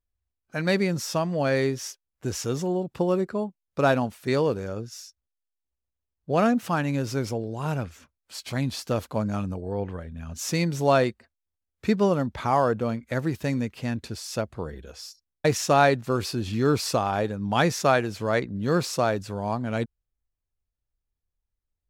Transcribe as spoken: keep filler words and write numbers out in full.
And maybe in some ways this is a little political, but I don't feel it is. What I'm finding is there's a lot of strange stuff going on in the world right now. It seems like people that are in power are doing everything they can to separate us. My side versus your side, and my side is right and your side's wrong. And I